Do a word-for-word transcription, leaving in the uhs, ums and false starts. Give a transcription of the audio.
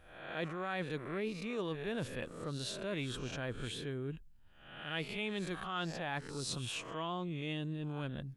I derived a great deal of benefit from the studies which I pursued, and I came into contact with some strong men and women